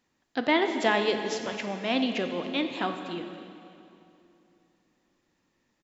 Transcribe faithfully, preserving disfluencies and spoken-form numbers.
A balanced diet is much more manageable and healthier.